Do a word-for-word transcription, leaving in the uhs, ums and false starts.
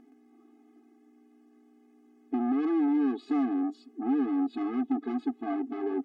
In modern neuroscience, neurons are often classified by their